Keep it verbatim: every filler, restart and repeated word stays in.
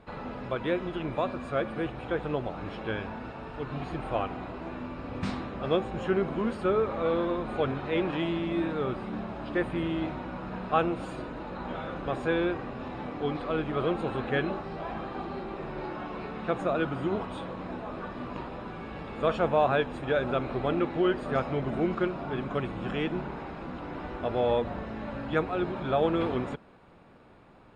Bei der niedrigen Wartezeit werde ich mich gleich dann nochmal anstellen und ein bisschen fahren. Ansonsten schöne Grüße äh, von Angie, äh, Steffi, Hans, Marcel und alle, die wir sonst noch so kennen. Ich habe sie alle besucht. Sascha war halt wieder in seinem Kommandopult, der hat nur gewunken, mit dem konnte ich nicht reden. Aber die haben alle gute Laune und